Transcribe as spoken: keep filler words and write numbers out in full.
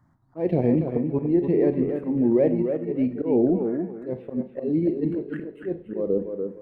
Weiterhin komponierte er den Song "Ready Steady Go", der von Elli interpretiert wurde.